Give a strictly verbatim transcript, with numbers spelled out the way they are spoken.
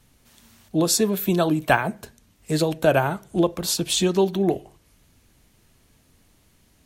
La seva finalitat és alterar la percepció del dolor.